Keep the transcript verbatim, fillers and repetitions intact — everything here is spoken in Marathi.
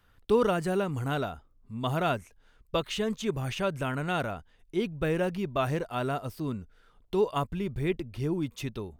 तो राजाला म्हणाला, महाराज, पक्ष्यांची भाषा जाणणारा एक बैरागी बाहेर आला असून तो आपली भेट घेऊ इच्छितो.